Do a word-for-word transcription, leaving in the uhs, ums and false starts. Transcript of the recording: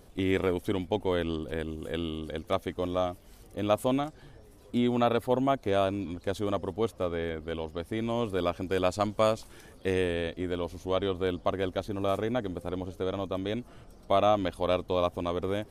y reducir un poco el, el, el, el tráfico en la, en la zona, y una reforma que, han, que ha sido una propuesta de, de los vecinos, de la gente de las AMPAs eh, y de los usuarios del Parque del Casino de la Reina, que empezaremos este verano también para mejorar toda la zona verde.